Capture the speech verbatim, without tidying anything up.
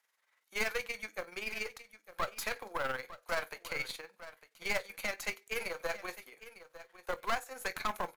Yeah, they give you immediate but temporary gratification, yet you can't take any of that with you. The blessings that come from